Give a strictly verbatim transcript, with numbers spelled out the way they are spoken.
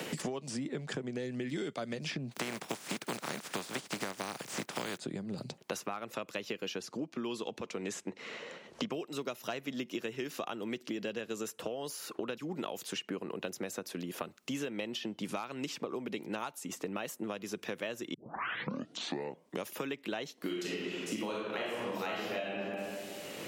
wurden sie im kriminellen Milieu, bei Menschen, denen Profit und Einfluss wichtiger war als die Treue zu ihrem Land. Das waren verbrecherische, skrupellose Opportunisten. Die boten sogar freiwillig ihre Hilfe an, um Mitglieder der Resistance oder Juden aufzuspüren und ans Messer zu liefern. Diese Menschen, die waren nicht mal unbedingt Nazis. Den meisten war diese perverse I- ja völlig gleichgültig. Sie wollten einfach nur reich werden.